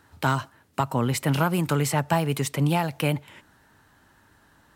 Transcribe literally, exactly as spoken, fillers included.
pakollisten ravintolisäpäivitysten jälkeen